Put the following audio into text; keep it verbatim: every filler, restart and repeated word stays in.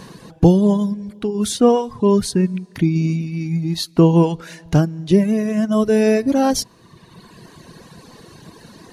Pon tus ojos en Cristo, tan lleno de gracia.